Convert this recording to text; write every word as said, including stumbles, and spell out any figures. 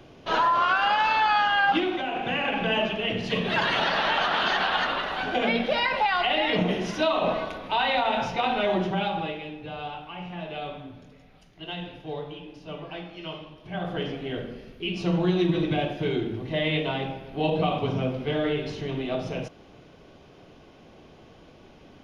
You've got bad imagination. We can't help it. Anyway, so I, uh, Scott and I were traveling, and uh, I had um, the night before eaten some, I, you know, paraphrasing here, eat some really, really bad food, okay? And I woke up with a very extremely upset